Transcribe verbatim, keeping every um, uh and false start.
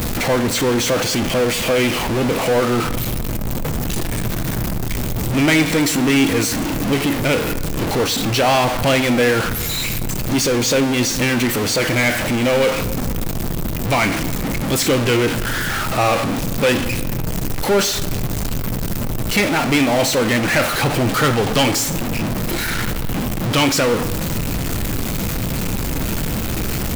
targets where you start to see players play a little bit harder. The main things for me is looking at, of course, Ja playing in there. He said we're saving his energy for the second half, and you know what? Fine, let's go do it. Uh, but of course, can't not be in the All-Star game and have a couple incredible dunks. Dunks that were